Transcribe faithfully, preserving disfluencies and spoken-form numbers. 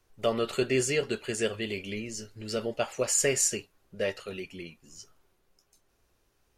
Dans notre désir de préserver l'Église, nous avons parfois cessé d'être l'Église.